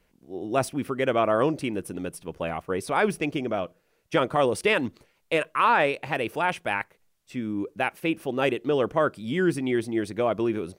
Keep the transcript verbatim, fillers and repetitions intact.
lest we forget about our own team that's in the midst of a playoff race. So I was thinking about Giancarlo Stanton, and I had a flashback to that fateful night at Miller Park years and years and years ago. I believe it was